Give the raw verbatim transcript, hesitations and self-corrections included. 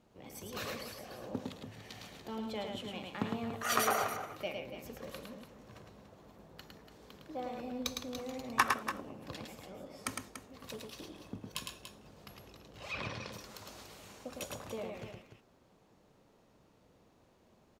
messy or so. Don't judge me. I am a very messy person. That in here, and I can move for my stylus. The key. Okay, there.